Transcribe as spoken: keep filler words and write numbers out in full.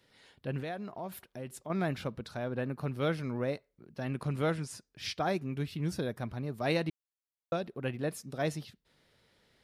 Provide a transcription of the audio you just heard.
dann werden oft als Online-Shop-Betreiber deine Conversion Rate, deine Conversions steigen durch die Newsletter-Kampagne, weil ja die oder die letzten dreißig